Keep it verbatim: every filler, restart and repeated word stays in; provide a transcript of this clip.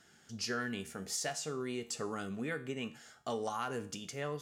journey from Caesarea to Rome. We are getting a lot of details